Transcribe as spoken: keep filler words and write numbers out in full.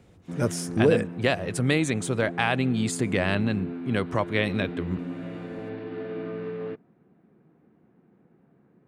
That's lit. Then, yeah, it's amazing. So they're adding yeast again and, you know, propagating that